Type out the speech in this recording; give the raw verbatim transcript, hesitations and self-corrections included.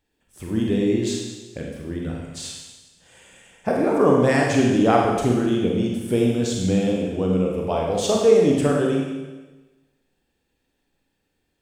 Three days and three nights. Have you ever imagined the opportunity to meet famous men and women of the Bible someday in eternity?